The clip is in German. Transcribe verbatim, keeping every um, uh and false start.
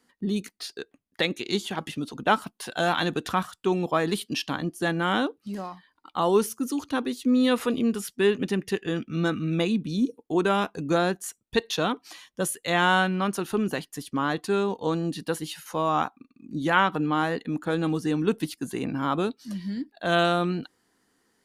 liegt, äh, denke ich, habe ich mir so gedacht, äh, eine Betrachtung Roy Lichtensteins sehr nahe. Ja. Ausgesucht habe ich mir von ihm das Bild mit dem Titel M- Maybe oder A Girl's Picture, das er neunzehnhundertfünfundsechzig malte und das ich vor Jahren mal im Kölner Museum Ludwig gesehen habe. Mhm. Ähm,